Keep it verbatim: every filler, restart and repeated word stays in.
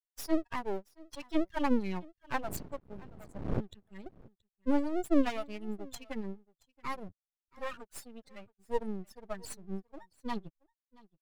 जों आरो चेक-इन खालामनायाव आलासिफोरखौ हेफाजाब होनो थाखाय मोजां सामलायारि रोंगौथि गोनां आरो ग्राहक सिबिथाइ गोरों सोरबा सुबुंखौ नागिर।